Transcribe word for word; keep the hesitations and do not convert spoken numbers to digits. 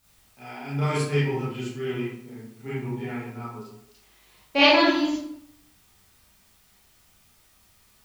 Uh, and those people have just really you know, dwindled down in numbers. Pero he's